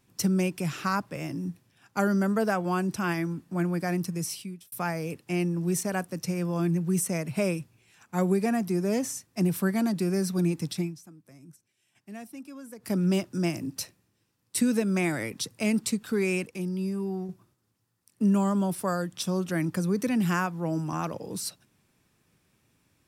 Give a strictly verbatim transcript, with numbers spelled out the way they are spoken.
to make it happen. I remember that one time when we got into this huge fight and we sat at the table and we said, hey, are we going to do this? And if we're going to do this, we need to change some things. And I think it was the commitment to the marriage and to create a new normal for our children, because we didn't have role models.